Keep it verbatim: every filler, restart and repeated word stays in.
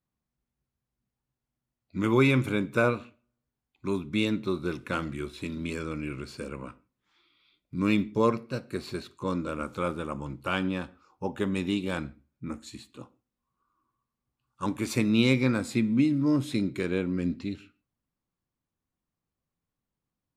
Me voy a enfrentar los vientos del cambio sin miedo ni reserva. No importa que se escondan atrás de la montaña o que me digan no existo. Aunque se nieguen a sí mismos sin querer mentir.